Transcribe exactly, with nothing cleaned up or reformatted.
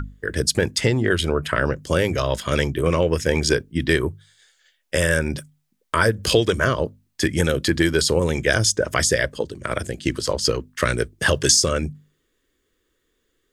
had spent ten years in retirement playing golf, hunting, doing all the things that you do. And I pulled him out to, you know, to do this oil and gas stuff. I say I pulled him out. I think he was also trying to help his son